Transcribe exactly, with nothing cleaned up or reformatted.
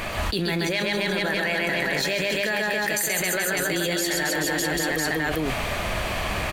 I mengem una barreta energètica que sembla que el dia serà dur.